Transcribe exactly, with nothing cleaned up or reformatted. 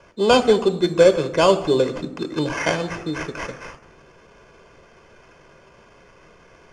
Nothing could be better calculated to enhance his success.